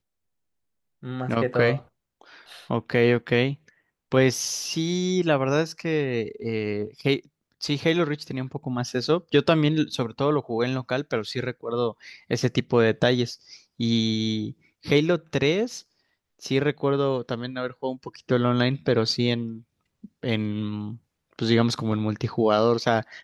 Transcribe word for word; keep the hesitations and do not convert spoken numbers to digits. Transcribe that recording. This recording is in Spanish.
más que Ok, todo. ok, ok. Pues sí, la verdad es que eh, Hey- sí, Halo Reach tenía un poco más eso. Yo también, sobre todo, lo jugué en local, pero sí recuerdo ese tipo de detalles. Y Halo tres, sí recuerdo también haber jugado un poquito el online, pero sí en, en, pues digamos como en multijugador. O sea,